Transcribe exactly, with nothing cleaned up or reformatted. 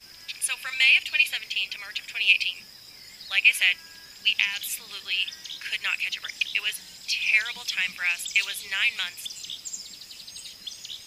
So from May of twenty seventeen to March of twenty eighteen, like I said, we absolutely could not catch a break. It was a terrible time for us. It was nine months